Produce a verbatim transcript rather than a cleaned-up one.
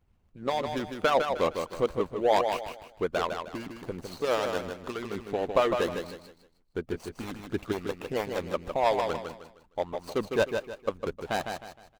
None who felt thus could have watched, without deep concern and gloomy forebodings, the dispute between the king and the Parliament on the subject of the test.